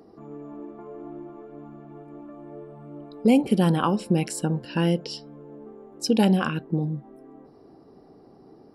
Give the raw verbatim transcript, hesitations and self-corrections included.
Lenke deine Aufmerksamkeit zu deiner Atmung.